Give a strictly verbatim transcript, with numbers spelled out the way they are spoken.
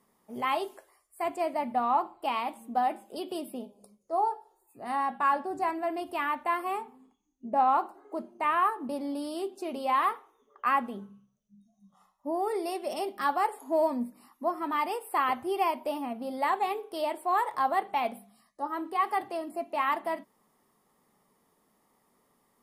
like such as a dog, cats, birds, et cetera. तो पालतू जानवर में क्या आता है? डॉग, कुत्ता, बिल्ली, चिड़िया आदि. Who live in our homes, वो हमारे साथ ही रहते हैं. We love and care for our pets. तो हम क्या करते हैं? उनसे प्यार करते